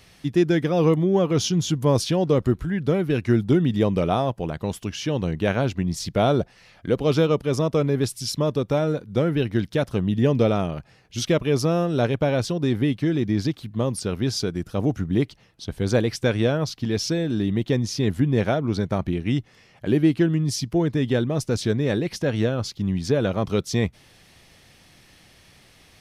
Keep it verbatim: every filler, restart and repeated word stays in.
L'unité de Grand Remous a reçu une subvention d'un peu plus d'un virgule deux million de dollars pour la construction d'un garage municipal. Le projet représente un investissement total d'un virgule quatre million de dollars. Jusqu'à présent, la réparation des véhicules et des équipements du service des travaux publics se faisait à l'extérieur, ce qui laissait les mécaniciens vulnérables aux intempéries. Les véhicules municipaux étaient également stationnés à l'extérieur, ce qui nuisait à leur entretien.